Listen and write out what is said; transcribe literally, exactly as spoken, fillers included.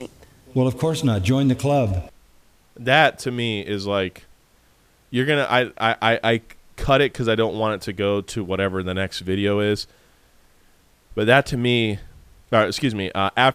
Well, of course not. Join the club. That to me is like, you're gonna. I I I, I cut it because I don't want it to go to whatever the next video is. But that to me, or excuse me, uh, after